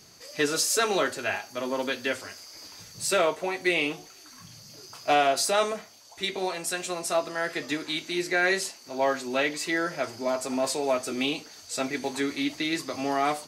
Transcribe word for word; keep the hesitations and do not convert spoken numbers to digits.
His is similar to that, but a little bit different. So, point being, uh, some people in Central and South America do eat these guys. The large legs here have lots of muscle, lots of meat. Some people do eat these, but more often